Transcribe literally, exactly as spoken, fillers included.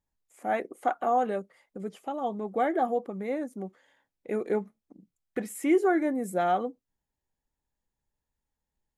Fa fa olha, eu vou te falar, o meu guarda-roupa mesmo, eu eu preciso organizá-lo.